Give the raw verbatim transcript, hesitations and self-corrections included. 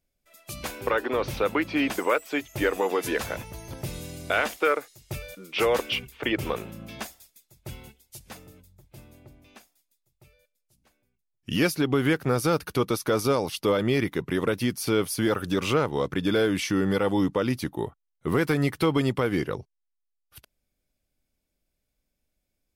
Прогноз событий двадцать первого века. Автор Джордж Фридман. Если бы век назад кто-то сказал, что Америка превратится в сверхдержаву, определяющую мировую политику, в это никто бы не поверил.